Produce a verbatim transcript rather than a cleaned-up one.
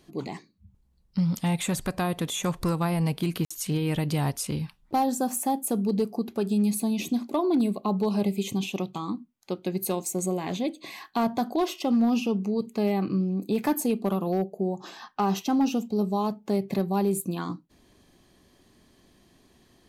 буде. А якщо спитають, от що впливає на кількість цієї радіації? Перш за все, це буде кут падіння сонячних променів або географічна широта. Тобто від цього все залежить. А також ще може бути, яка це є пора року, а ще може впливати тривалість дня.